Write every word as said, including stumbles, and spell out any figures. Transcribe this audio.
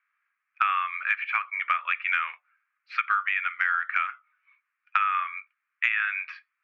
Um, if you're talking about, like, you know, suburban America. Um, and